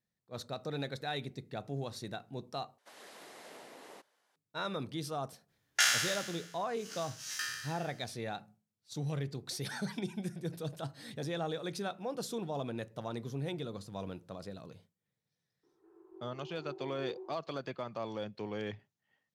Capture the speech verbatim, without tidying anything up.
koska todennäköisesti äikin tykkää puhua siitä, mutta M M-kisat, ja siellä tuli aika härkäisiä suorituksia. Ja siellä oli, oliko siellä monta sun valmennettavaa, niin kuin sun henkilökohtaista valmennettavaa siellä oli? No sieltä tuli, Atletikan talliin tuli